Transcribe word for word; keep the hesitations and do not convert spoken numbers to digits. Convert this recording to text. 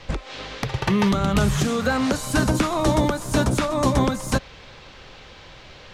منم شدم مثل تو مثل تو مثل